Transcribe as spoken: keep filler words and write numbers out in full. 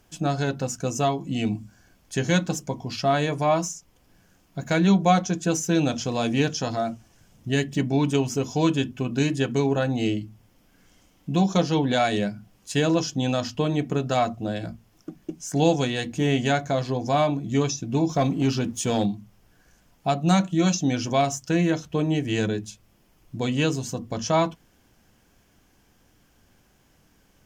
на гэта сказаў ім: «Ці гэта спакушае вас? А калі ўбачыце Сына чалавечага, які будзе ўзыходзіць туды, дзе быў раней. Дух ажыўляе, цела ж ні на што не прыдатнае. Словы, якія я кажу вам, ёсць духам і жыццём. Аднак ёсць між вас тыя, хто не верыць, бо Езус ад пачатку